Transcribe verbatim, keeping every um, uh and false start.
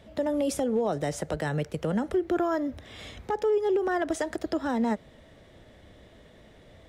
ito ng nasal wall dahil sa paggamit nito ng pulburon. Patuloy na lumalabas ang katotohanan.